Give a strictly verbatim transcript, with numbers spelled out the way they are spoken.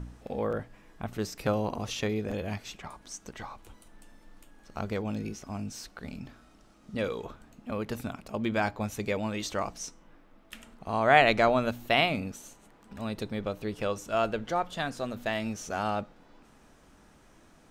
or after this kill, I'll show you that it actually drops the drop. So I'll get one of these on screen. No, no it does not. I'll be back once I get one of these drops. Alright, I got one of the fangs. It only took me about three kills. Uh, the drop chance on the fangs, uh,